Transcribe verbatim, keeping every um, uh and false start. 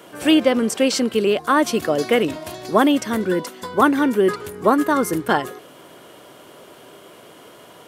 Free demonstration के लिए आज ही कॉल करें one eight hundred one hundred one thousand पर।